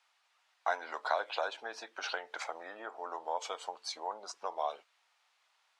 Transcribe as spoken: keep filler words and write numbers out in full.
Eine lokal gleichmäßig beschränkte Familie holomorpher Funktionen ist normal.